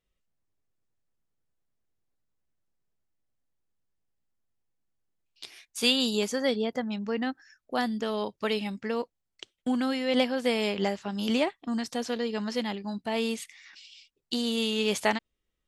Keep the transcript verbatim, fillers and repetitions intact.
Sí, y eso sería también bueno cuando, por ejemplo, uno vive lejos de la familia, uno está solo, digamos, en algún país y están